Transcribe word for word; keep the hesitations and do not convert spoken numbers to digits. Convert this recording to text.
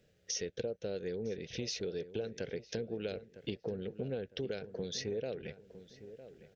Se trata de un edificio de planta rectangular y con una altura considerable.